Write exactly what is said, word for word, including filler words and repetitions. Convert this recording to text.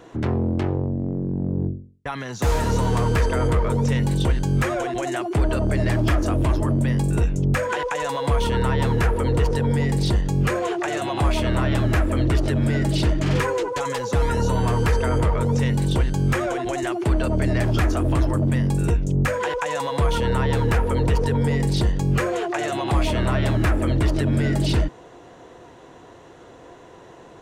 Diamonds on my wrist got her attention. When, when I pulled up in that drop top, I was working. I, I am a Martian, I am not from this dimension. I am a Martian, I am not from this dimension. Diamonds, diamonds on my wrist got her attention. When, when I pulled up in that drop top, I was working. I, I am a Martian, I am not from this dimension. I am a Martian, I am not from this dimension.